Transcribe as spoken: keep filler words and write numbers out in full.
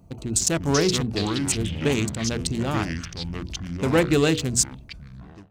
to separation distances based on their T I. The regulations